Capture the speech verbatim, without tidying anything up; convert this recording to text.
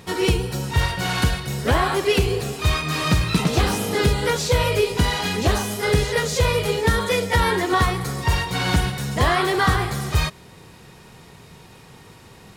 Rather be just a little shady, just a little shady, naughty dynamite, dynamite.